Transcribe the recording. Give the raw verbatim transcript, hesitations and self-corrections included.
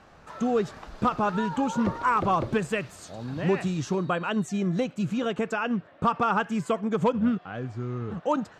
Durch. Papa will duschen, aber besetzt. Oh, nee. Mutti schon beim Anziehen legt die Viererkette an. Papa hat die Socken gefunden. Also. Und